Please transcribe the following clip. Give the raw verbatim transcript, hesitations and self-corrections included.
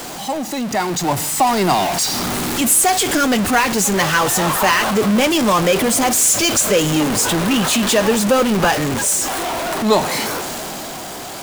whole thing down to a fine art. It's such a common practice in the House, in fact, that many lawmakers have sticks they use to reach each other's voting buttons. Look,